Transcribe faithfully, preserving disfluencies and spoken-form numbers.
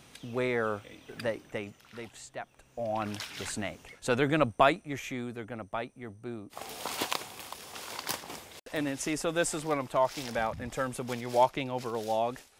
where they, they, they've stepped on the snake. So they're gonna bite your shoe, they're gonna bite your boot. And then see, so this is what I'm talking about in terms of when you're walking over a log